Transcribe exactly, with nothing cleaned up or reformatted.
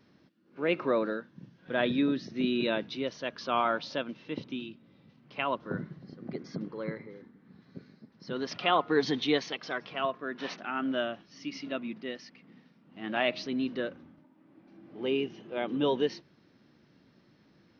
brake rotor, but I use the uh, G S X R seven fifty caliper. So I'm getting some glare here. So this caliper is a G S X R caliper just on the C C W disc, and I actually need to lathe or mill this